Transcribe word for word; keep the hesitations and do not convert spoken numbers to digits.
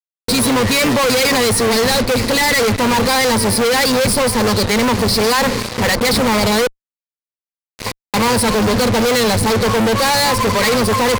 muchísimo tiempo y hay una desigualdad que es clara y está marcada en la sociedad, y eso es a lo que tenemos que llegar para que haya una verdadera... Vamos a convocar también en las autoconvocadas, que por ahí nos están